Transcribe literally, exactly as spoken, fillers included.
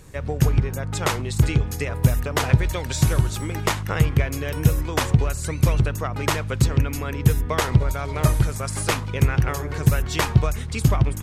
Every way that I turn is still death after life. It don't discourage me. I ain't got nothing to lose, but some thoughts that probably never turn the money to burn. But I learn cause I see and I earn cause I G. But these problems